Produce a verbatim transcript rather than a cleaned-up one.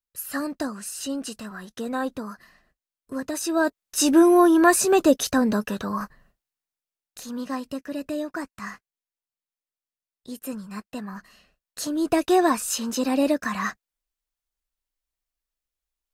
サンタを信じてはいけないと、私は自分を戒めてきたんだけど、君がいてくれてよかった。いつになっても、君だけは信じられるから。